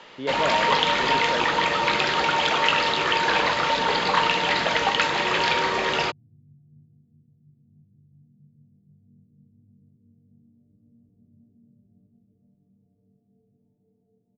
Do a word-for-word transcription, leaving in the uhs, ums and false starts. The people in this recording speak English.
the above.